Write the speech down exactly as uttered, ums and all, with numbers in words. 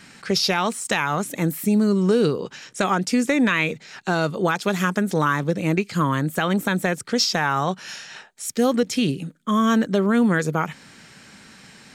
Chrishell Stause, and Simu Liu. So on Tuesday night of Watch What Happens Live with Andy Cohen, Selling Sunset's Chrishell spilled the tea on the rumors about